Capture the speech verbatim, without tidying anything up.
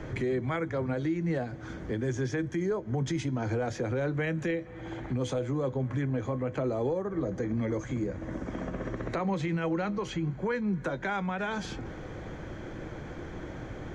que marca una línea en ese sentido. Muchísimas gracias, realmente nos ayuda a cumplir mejor nuestra labor, la tecnología. Estamos inaugurando cincuenta cámaras